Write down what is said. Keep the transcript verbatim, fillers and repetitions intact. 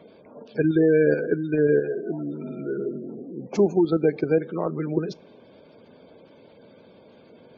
اللي اللي تشوفوا زاد كذلك نوع من المناسبة